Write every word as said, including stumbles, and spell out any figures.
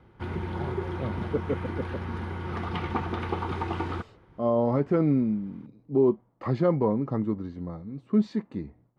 어, 하여튼 뭐 다시 한번 강조드리지만 손 씻기